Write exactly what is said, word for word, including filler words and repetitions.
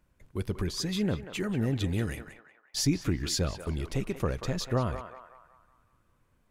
With the precision of German engineering, see it for yourself when you take it for a test drive.